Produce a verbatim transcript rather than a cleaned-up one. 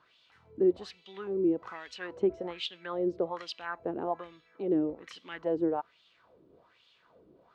It just blew me apart. So It Takes a Nation of Millions to Hold Us Back, that album, you know, it's my desert